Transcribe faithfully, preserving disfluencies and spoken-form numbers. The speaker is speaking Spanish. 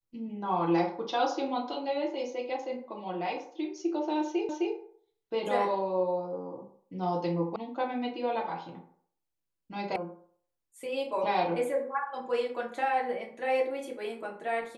No, la he escuchado sí un montón de veces y sé que hacen como live streams y cosas así, así, Claro, pero no tengo, cu- nunca me he metido a la página. No he ca- sí, pues claro, ese lugar no podía encontrar, entrar a Twitch y podía encontrar